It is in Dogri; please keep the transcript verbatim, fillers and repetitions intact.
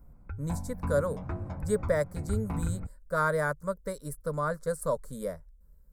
निश्चत करो जे पैकेजिंग बी कार्यात्मक ते इस्तेमाल च सौखी ऐ।